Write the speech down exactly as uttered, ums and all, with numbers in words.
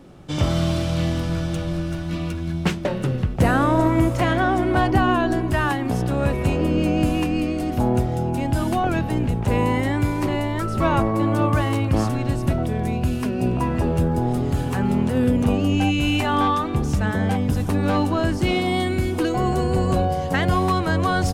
Downtown, my darling dime store thief, in the war of independence, rock and roll rang sweetest victory. Under neon signs, a girl was in